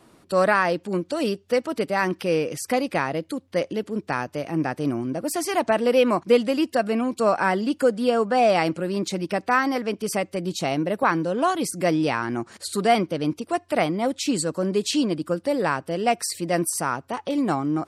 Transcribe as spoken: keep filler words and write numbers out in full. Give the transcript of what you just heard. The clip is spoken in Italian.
rai punto it potete anche scaricare tutte le puntate andate in onda. Questa sera parleremo del delitto avvenuto a Lico di Eubea in provincia di Catania il ventisette dicembre, quando Loris Gagliano, studente ventiquattrenne, ha ucciso con decine di coltellate l'ex fidanzata e il nonno